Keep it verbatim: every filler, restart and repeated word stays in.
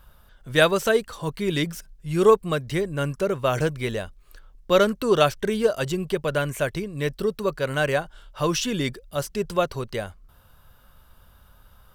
व्यावसायिक hockey leagues युरोपमध्ये नंतर वाढत गेल्या, परंतु राष्ट्रीय अजिंक्यपदांसाठी नेतृत्व करणाऱ्या हौशी लीग अस्तित्वात होत्या.